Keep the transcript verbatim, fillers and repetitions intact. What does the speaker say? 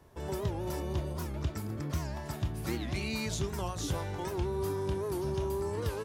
Feliz o nosso amor.